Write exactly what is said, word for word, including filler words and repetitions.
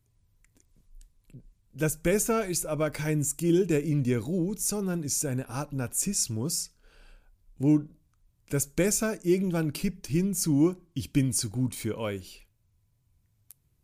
Das Besser ist aber kein Skill, der in dir ruht, sondern ist eine Art Narzissmus, wo das Besser irgendwann kippt hin zu, ich bin zu gut für euch.